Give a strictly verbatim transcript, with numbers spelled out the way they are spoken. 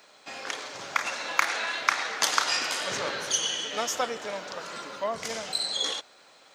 Nastavíte jenom trochu tu palky.